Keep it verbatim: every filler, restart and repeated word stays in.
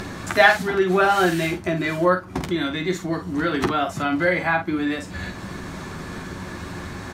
stack really well, and they and they work, you know, they just work really well. So I'm very happy with this.